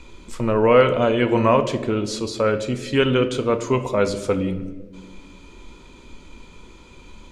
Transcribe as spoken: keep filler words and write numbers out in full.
von der Royal Aeronautical Society vier Literaturpreise verliehen.